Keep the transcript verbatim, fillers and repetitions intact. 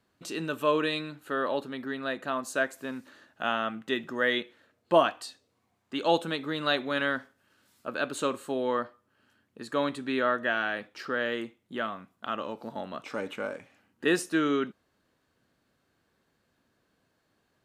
in the voting for Ultimate Greenlight. Collin Sexton um, did great, but the Ultimate Greenlight winner of episode four is going to be our guy, Trae Young, out of Oklahoma. Trey, Trey. This dude